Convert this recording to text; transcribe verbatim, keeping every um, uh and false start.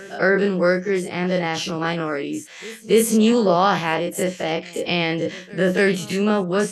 urban workers and the national minorities. This new law had its effect, and the Third Duma was